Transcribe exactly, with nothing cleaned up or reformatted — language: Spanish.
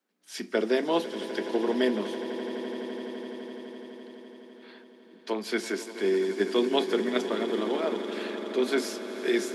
Si perdemos, pues te cobro menos. Entonces, este, de todos modos terminas pagando el abogado. Entonces, es